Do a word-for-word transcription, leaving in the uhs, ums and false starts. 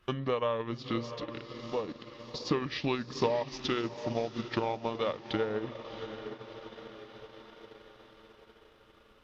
And that I was just, like, socially exhausted from all the drama that day.